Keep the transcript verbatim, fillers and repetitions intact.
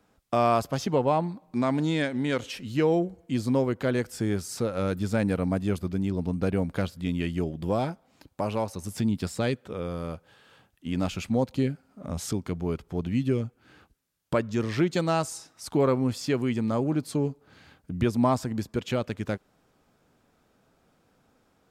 А, спасибо вам. На мне мерч Йоу из новой коллекции с а, дизайнером одежды Даниилом Ландарем. Каждый день я Йоу два. Пожалуйста, зацените сайт а, и наши шмотки. А, ссылка будет под видео. Поддержите нас. Скоро мы все выйдем на улицу. Без масок, без перчаток и так.